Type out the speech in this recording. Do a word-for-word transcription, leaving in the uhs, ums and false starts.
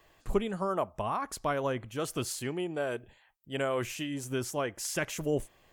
putting her in a box by like just assuming that, you know, she's this like sexual